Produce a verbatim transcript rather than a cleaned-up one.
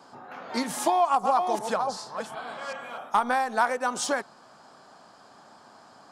Il faut avoir confiance. Amen. La rédemption est